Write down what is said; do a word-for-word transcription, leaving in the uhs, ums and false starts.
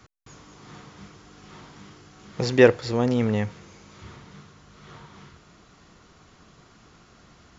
сбер позвони мне